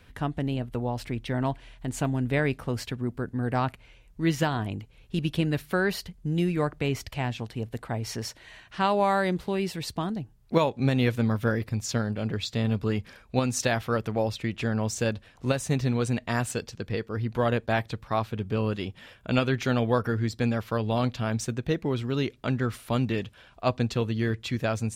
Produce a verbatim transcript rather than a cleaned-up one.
company of the Wall Street Journal and someone very close to Rupert Murdoch, resigned. He became the first New York-based casualty of the crisis. How are employees responding? Well, many of them are very concerned, understandably. One staffer at the Wall Street Journal said Les Hinton was an asset to the paper. He brought it back to profitability. Another Journal worker who's been there for a long time said the paper was really underfunded up until the year two thousand